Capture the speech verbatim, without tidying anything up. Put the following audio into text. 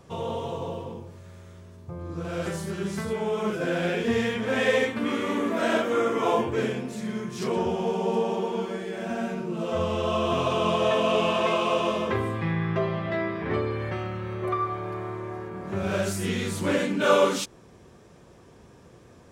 Oh, bless the store that it may prove ever open to joy and love. Bless these windows.